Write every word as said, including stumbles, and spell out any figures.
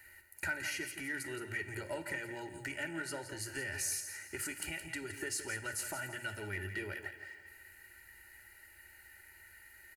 kind of shift gears a little bit and go, okay, well, the end result is this. If we can't do it this way, let's find another way to do it.